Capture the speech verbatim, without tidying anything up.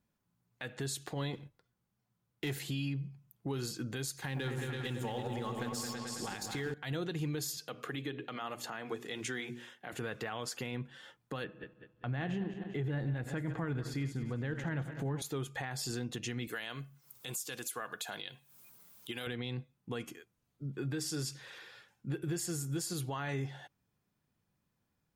at this point, if he was this kind of involved in the offense last year, I know that he missed a pretty good amount of time with injury after that Dallas game, but imagine if that, in that second part of the season, when they're trying to force those passes into Jimmy Graham, instead it's Robert Tonyan. You know what I mean? Like, this is this is this is why